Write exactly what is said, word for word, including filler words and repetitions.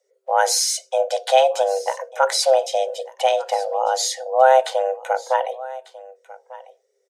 was indicating that proximity dictator was working properly.